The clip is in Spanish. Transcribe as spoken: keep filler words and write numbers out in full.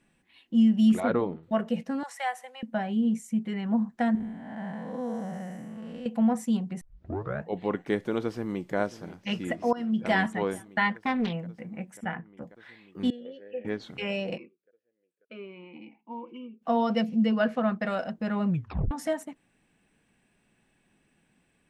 Y dice, Claro, ¿por qué esto no se hace en mi país si tenemos tan... ¿Cómo así? Empieza o porque esto no se hace en mi casa. Exa- Sí, o en sí, mi también casa, puede. exactamente, exacto. Y Es eso. este, eh, o, y- o de, de igual forma, pero, pero en mi casa no se hace